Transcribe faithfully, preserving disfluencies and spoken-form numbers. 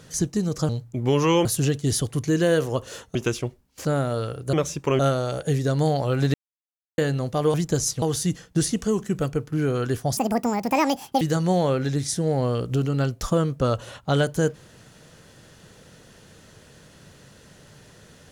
Acceptez notre amour. Bonjour. Un sujet qui est sur toutes les lèvres. Invitation. Euh, Merci pour l'invitation. Euh, évidemment, les on parle d'invitation, aussi de ce qui préoccupe un peu plus euh, les Français. Les Bretons euh, tout à l'heure, mais évidemment euh, l'élection euh, de Donald Trump euh, à la tête